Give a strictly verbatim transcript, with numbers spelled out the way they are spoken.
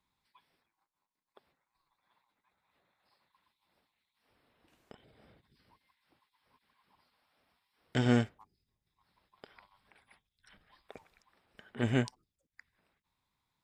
مهم. مهم.